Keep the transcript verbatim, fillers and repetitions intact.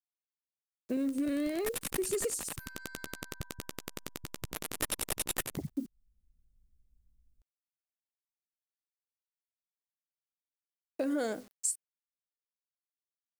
Uhum. Aham.